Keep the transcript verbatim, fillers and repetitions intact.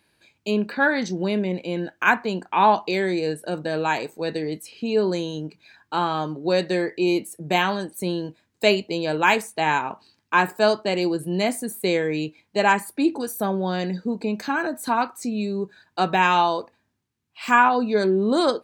encourage women in, I think, all areas of their life, whether it's healing, um, whether it's balancing faith in your lifestyle. I felt that it was necessary that I speak with someone who can kind of talk to you about how your look